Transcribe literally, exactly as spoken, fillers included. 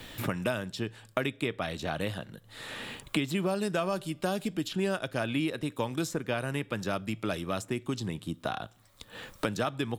फंडां 'च अड़िक्के पाए जा रहे हैं। केजरीवाल ने दावा किया कि पिछलियां अकाली अते कांग्रेस सरकारां ने पंजाब की भलाई वास्ते कुछ नहीं किया। पंजाब के